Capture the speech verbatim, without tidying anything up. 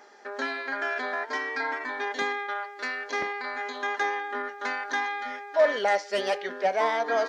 Por la seña que usted ha dado,